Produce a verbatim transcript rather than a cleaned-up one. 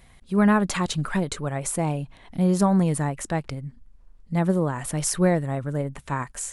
You are not attaching credit to what I say, and it is only as I expected. Nevertheless, I swear that I have related the facts.